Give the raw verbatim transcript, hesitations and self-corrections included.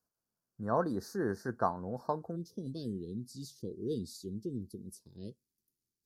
苗礼士是港龙航空创办人及首任行政总裁。